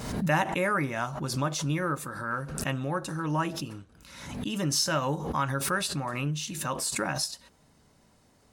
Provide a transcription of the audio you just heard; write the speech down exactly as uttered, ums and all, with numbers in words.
That area was much nearer for her and more to her liking. Even so, on her first morning, she felt stressed.